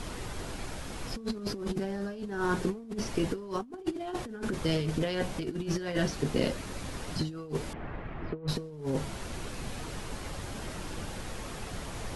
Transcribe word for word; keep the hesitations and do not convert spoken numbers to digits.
そうそうそう、平屋がいいなと思うんですけど、あんまり平屋ってなくて、平屋って売りづらいらしくて、事情、そうそう。